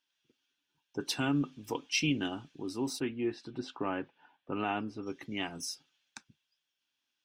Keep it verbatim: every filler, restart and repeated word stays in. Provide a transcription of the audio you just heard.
The term "votchina" was also used to describe the lands of a knyaz.